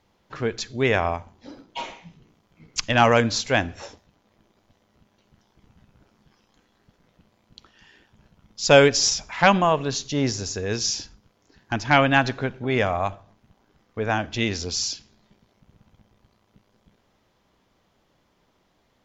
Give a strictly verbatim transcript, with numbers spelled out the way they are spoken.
inadequate we are in our own strength. So it's how marvellous Jesus is and how inadequate we are without Jesus.